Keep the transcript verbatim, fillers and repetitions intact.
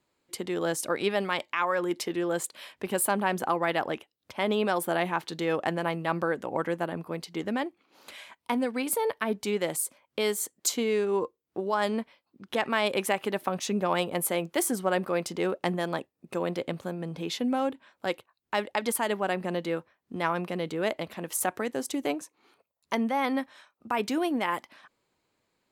to-do list or even my hourly to-do list, because sometimes I'll write out like ten emails that I have to do, and then I number the order that I'm going to do them in. And the reason I do this is to, one, get my executive function going and saying, this is what I'm going to do, and then like go into implementation mode. Like I've, I've decided what I'm going to do. Now I'm going to do it, and kind of separate those two things. And then by doing that,